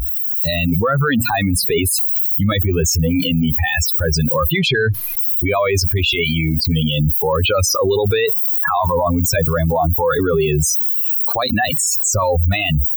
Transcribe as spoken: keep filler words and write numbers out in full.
And wherever in time and space you might be listening in the past, present, or future, we always appreciate you tuning in for just a little bit, however long we decide to ramble on for. It really is quite nice. So, man,